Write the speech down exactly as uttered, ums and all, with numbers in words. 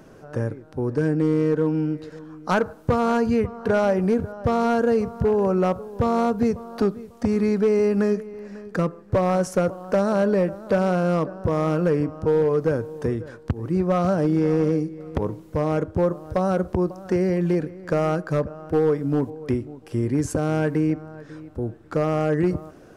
தற்புதனேரும் அற்பாயிற்றாய் நிற்பாரை போல் அப்பாவித்து திரிவேனு கப்பா சத்தால் எட்டா அப்பாலை போதத்தை புரிவாயே. பொற்பார் பொற்பார் புத்தேளிற்கா கப்போய் முட்டி கிரிசாடி புக்காழி